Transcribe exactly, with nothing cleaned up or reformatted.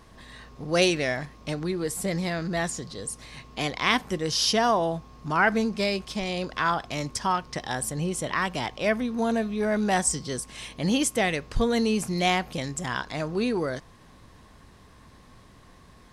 waiter, and we would send him messages. And after the show, Marvin Gaye came out and talked to us, and he said, I got every one of your messages. And he started pulling these napkins out, and we were